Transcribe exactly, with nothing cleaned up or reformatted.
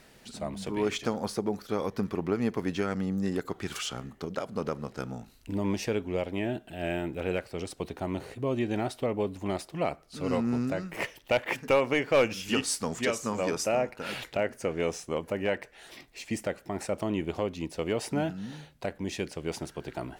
Sam sobie Byłeś jedzie. tą osobą, która o tym problemie powiedziała mi mniej jako pierwsza. To dawno, dawno temu. No my się regularnie, e, redaktorzy, spotykamy chyba od jedenastu albo od dwunastu lat co roku. Mm. Tak, tak to wychodzi. Wiosną, wczesną wiosną. wiosną tak, tak. tak, co wiosną. Tak jak Świstak w Punxsutawnii wychodzi co wiosnę, mm. tak my się co wiosnę spotykamy.